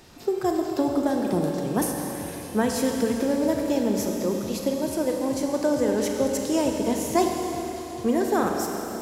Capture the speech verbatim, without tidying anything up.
いっぷんかんのトーク番組となっております。毎週取り留めもなくテーマに沿ってお送りしておりますので、今週もどうぞよろしくお付き合いください。皆さん